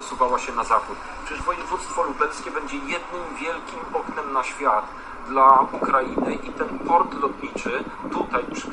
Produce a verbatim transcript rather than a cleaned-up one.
Przesuwała się na zachód. Przecież województwo lubelskie będzie jednym wielkim oknem na świat dla Ukrainy i ten port lotniczy tutaj przy